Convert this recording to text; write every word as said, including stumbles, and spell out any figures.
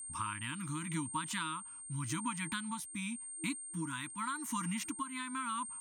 भाड्यान घर घेवपाच्या म्हज्या बजेटांत बसपी एक पुरायपणान फर्निश्ड पर्याय मेळप